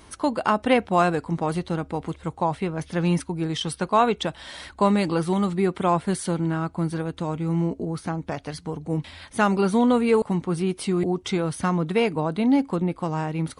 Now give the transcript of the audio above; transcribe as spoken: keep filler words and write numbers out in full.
a pre pojave kompozitora poput Prokofjeva, Stravinskog ili Šostakovića, kome je Glazunov bio profesor na konzervatorijumu u Sankt Petersburgu. Sam Glazunov je u kompoziciju učio samo dve godine kod Nikolaja Rimskog